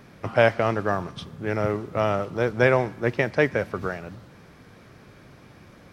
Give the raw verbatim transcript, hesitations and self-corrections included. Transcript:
a pack of undergarments. You know, uh, they, they don't, they can't take that for granted.